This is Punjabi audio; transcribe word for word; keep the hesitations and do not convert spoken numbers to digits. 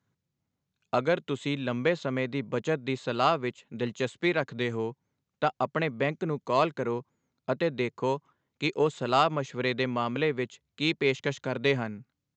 ਅਗਰ ਤੁਸੀਂ ਲੰਬੇ ਸਮੇਂ ਦੀ ਬੱਚਤ ਦੀ ਸਲਾਹ ਵਿੱਚ ਦਿਲਚਸਪੀ ਰੱਖਦੇ ਹੋ, ਤਾਂ ਆਪਣੇ ਬੈਂਕ ਨੂੰ ਕਾਲ ਕਰੋ ਅਤੇ ਦੇਖੋ ਕਿ ਉਹ ਸਲਾਹ ਮਸ਼ਵਰੇ ਦੇ ਮਾਮਲੇ ਵਿੱਚ ਕੀ ਪੇਸ਼ਕਸ਼ ਕਰਦੇ ਹਨ।